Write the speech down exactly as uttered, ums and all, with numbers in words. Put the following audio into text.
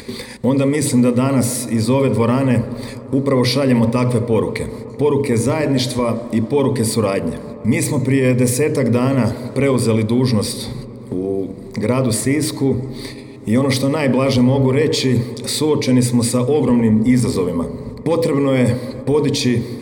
onda mislim da danas iz ove dvorane upravo šaljemo takve poruke. Poruke zajedništva i poruke suradnje. Mi smo prije desetak dana preuzeli dužnost u gradu Sisku i ono što najblaže mogu reći, suočeni smo sa ogromnim izazovima. Potrebno je podići